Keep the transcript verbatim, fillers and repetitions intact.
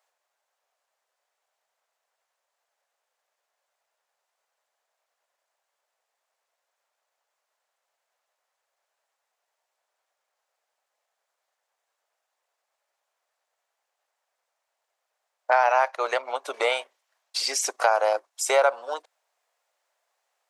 Caraca, eu lembro muito bem disso, cara. Você era muito